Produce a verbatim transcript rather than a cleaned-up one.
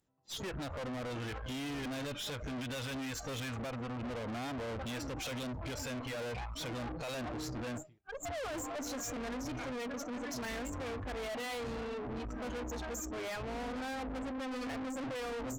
Świetna forma rozrywki. Najlepsze w tym wydarzeniu jest to, że jest bardzo różnorodna, bo nie jest to przegląd piosenki, ale przegląd talentów studenckich. Bardzo miło jest patrzeć na ludzi, którzy jakoś tam zaczynają swoją karierę i, i tworzą coś po swojemu. No, poza tym reprezentują